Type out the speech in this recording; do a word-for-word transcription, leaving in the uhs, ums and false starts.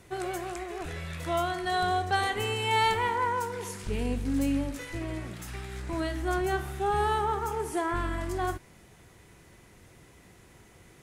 For nobody else gave me a kiss. With all your flaws, I love